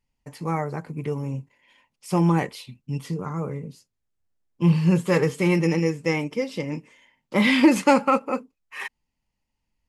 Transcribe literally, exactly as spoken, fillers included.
Two hours, I could be doing so much in two hours instead of standing in this dang kitchen. So